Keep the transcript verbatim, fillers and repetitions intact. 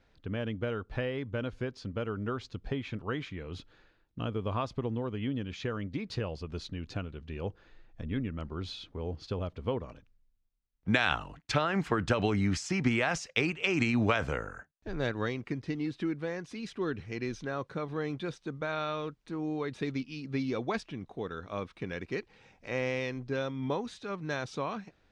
demanding better pay, benefits, and better nurse-to-patient ratios. Neither the hospital nor the union is sharing details of this new tentative deal, and union members will still have to vote on it. Now, time for W C B S eight eighty weather. And that rain continues to advance eastward. It is now covering just about, oh, I'd say, the the uh, western quarter of Connecticut and uh, most of Nassau.